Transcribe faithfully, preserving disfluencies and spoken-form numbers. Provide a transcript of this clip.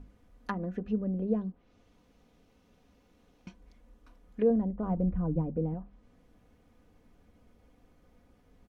อ่านหนังสือพิมพ์วันนี้หรือยังเรื่องนั้นกลายเป็นข่าวใหญ่ไปแล้ว